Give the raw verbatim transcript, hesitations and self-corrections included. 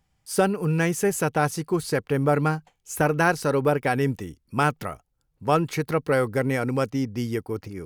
सन् उन्नाइस सय सतासीको सेप्टेम्बरमा सरदार सरोवरका निम्ति मात्र वन क्षेत्र प्रयोग गर्ने अनुमति दिइएको थियो।